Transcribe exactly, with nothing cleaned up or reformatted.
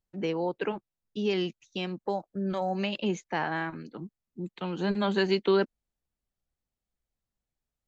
de otro y el tiempo no me está dando. Entonces, no sé si tú de